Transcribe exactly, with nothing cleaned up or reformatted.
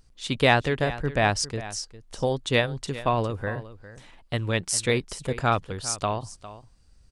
She gathered up her baskets, told Jem to follow her, and went straight to the cobbler's stall.